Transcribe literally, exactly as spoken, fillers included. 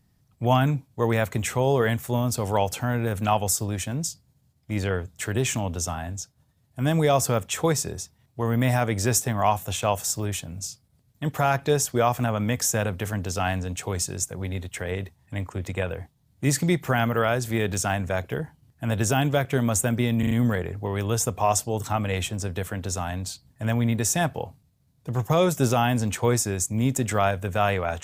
One, where we have control or influence over alternative novel solutions. These are traditional designs. And then we also have choices, where we may have existing or off-the-shelf solutions. In practice, we often have a mixed set of different designs and choices that we need to trade and include together. These can be parameterized via a design vector, and the design vector must then be enumerated, where we list the possible combinations of different designs, and then we need to sample. The proposed designs and choices need to drive the value attribute.